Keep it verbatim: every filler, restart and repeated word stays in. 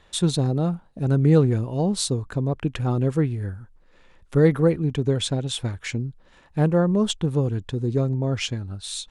Susanna and Amelia also come up to town every year, very greatly to their satisfaction, and are most devoted to the young Marchioness.